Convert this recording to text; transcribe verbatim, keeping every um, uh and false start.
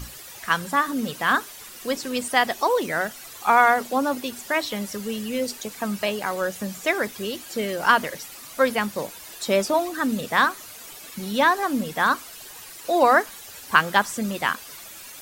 감사합니다, which we said earlier, are one of the expressions we use to convey our sincerity to others. For example, 죄송합니다, 미안합니다, or 반갑습니다.